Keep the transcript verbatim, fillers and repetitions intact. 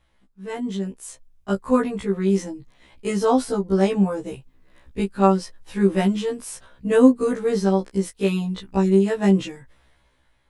Vengeance, according to reason, is also blameworthy, because through vengeance no good result is gained by the avenger.